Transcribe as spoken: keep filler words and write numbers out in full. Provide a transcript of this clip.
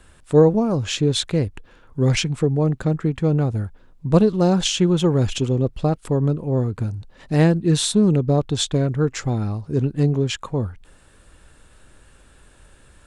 For a while she escaped, rushing from one country to another, but at last she was arrested on a platform in Oregon, and is soon about to stand her trial in an English court.